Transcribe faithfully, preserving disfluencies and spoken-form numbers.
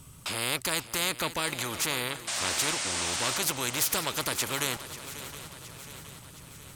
हें काय तें कपाट घेवचें हाचेर उलोवपाकच भंय दिसता म्हाका ताचे कडेन.